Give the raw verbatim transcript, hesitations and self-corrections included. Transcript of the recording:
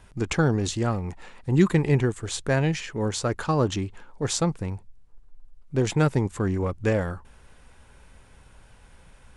The term is young, and you can enter for Spanish or psychology or something. There's nothing for you up there.